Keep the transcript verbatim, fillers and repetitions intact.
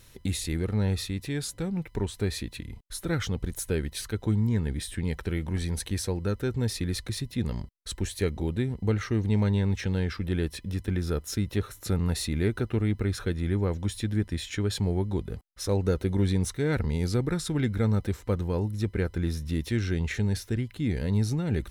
и Северная Осетия станут просто Осетией. Страшно представить, с какой ненавистью некоторые грузинские солдаты относились к осетинам. Спустя годы большое внимание начинаешь уделять детализации тех сцен насилия, которые происходили в августе две тысячи восьмого года. Солдаты грузинской армии забрасывали гранаты в подвал, где прятались дети, женщины, старики. Они знали,